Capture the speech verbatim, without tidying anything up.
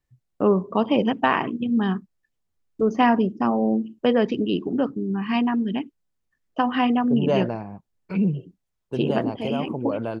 Ừ, có thể thất bại nhưng mà dù sao thì sau bây giờ chị nghỉ cũng được hai năm rồi đấy. Sau hai năm tính nghỉ ra việc là tính chị ra vẫn là cái thấy đó hạnh không phúc. gọi là